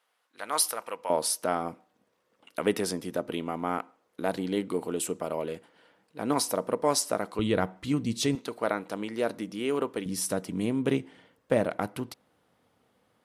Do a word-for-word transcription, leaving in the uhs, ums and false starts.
La nostra proposta, l'avete sentita prima, ma la rileggo con le sue parole. La nostra proposta raccoglierà più di centoquaranta miliardi di euro per gli Stati membri per a tutti